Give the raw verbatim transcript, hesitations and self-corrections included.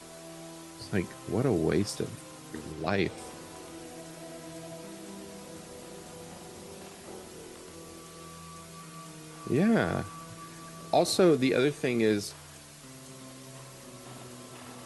It's like, what a waste of life. Yeah. Also, the other thing is,